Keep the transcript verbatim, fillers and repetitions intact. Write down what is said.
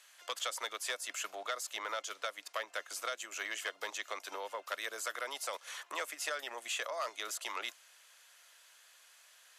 Podczas negocjacji przy bułgarskiej menadżer Dawid Pańtak zdradził, że Jóźwiak będzie kontynuował karierę za granicą. Nieoficjalnie mówi się o angielskim Lit